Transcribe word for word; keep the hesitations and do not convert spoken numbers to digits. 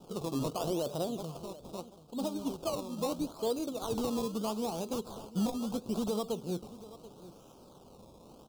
बता ही था मैं भी बहुत ही सॉलिड आइडिया मेरे दिमाग में आया कि मैं मुझे किसी जगह पे